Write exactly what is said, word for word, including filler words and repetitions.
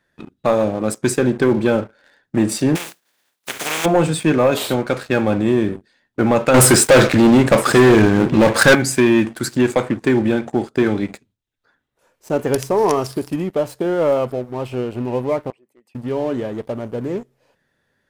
la, la spécialité ou bien médecine. Moi, je suis là, je suis en quatrième année. Le matin, c'est stage clinique. Après, euh, l'après-midi, c'est tout ce qui est faculté ou bien cours théorique. C'est intéressant hein, ce que tu dis parce que, euh, bon, moi je, je me revois quand j'étais étudiant il y a, il y a pas mal d'années.